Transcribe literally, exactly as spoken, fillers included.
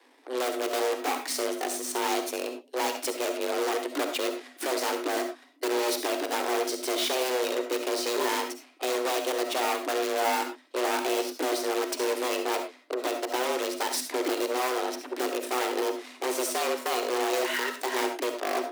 lovely little boxes that society like to give you and like to put you in. For example, the newspaper that wanted to shame you because you had a regular job when you are, you are a person on the T V, like, break the boundaries. That's completely normal, that's completely fine. And it's the same thing, you know, you have to have people